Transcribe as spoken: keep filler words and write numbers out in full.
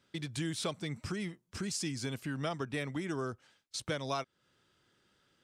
to do something pre preseason. If you remember, Dan Wiederer spent a lot